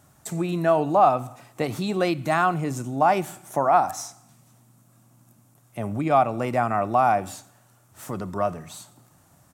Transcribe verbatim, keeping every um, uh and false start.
we know love, that he laid down his life for us. And we ought to lay down our lives for the brothers.